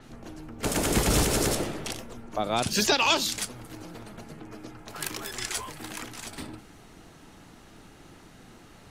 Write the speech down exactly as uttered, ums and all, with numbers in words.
Parat. Das ist dein Arsch!